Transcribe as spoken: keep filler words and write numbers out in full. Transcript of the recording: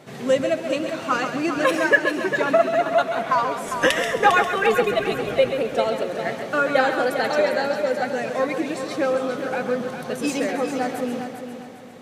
Live in a pink hut. We live in a pink jump house. No, our photos would be the pink, big pink dogs over there. Oh yeah, our photos back to it. That was photos back then. Or we could just chill and live forever, eating coconuts and